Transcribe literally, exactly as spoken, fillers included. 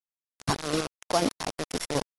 啊，观察就是说，